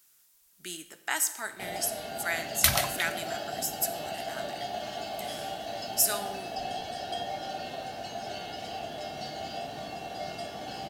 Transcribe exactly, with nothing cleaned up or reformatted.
be the best partners, friends, and family members to one another. So